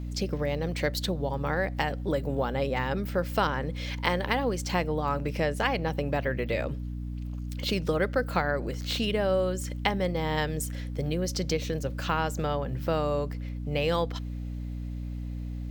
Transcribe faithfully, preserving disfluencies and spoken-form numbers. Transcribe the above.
take random trips to Walmart at like one a.m. for fun, and I'd always tag along because I had nothing better to do. She'd load up her cart with Cheetos, M and M's, the newest editions of Cosmo and Vogue, nail polish.